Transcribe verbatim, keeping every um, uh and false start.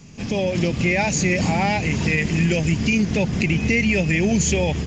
Esto lo que hace a este, los distintos criterios de uso